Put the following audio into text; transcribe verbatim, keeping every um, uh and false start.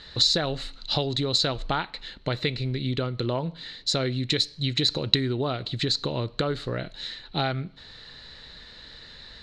yourself hold yourself back by thinking that you don't belong. So you just you've just got to do the work. You've just got to go for it. Um,